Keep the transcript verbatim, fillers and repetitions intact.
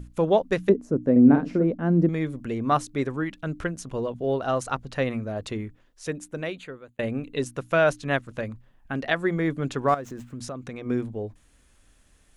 For what befits a thing naturally and immovably must be the root and principle of all else appertaining thereto, since the nature of a thing is the first in everything, and every movement arises from something immovable.